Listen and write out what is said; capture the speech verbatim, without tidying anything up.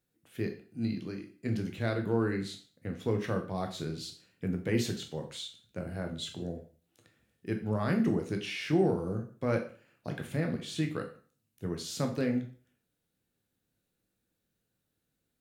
fit neatly into the categories and flowchart boxes in the basics books that I had in school. It rhymed with it, sure, but like a family secret. There was something